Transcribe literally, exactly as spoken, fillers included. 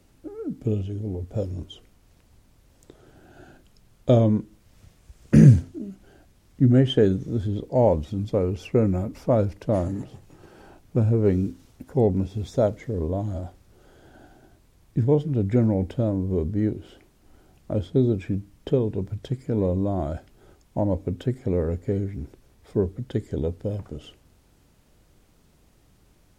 political opponents. Um, you may say that this is odd, since I was thrown out five times for having called Missus Thatcher a liar. It wasn't a general term of abuse. I said that she told a particular lie on a particular occasion for a particular purpose.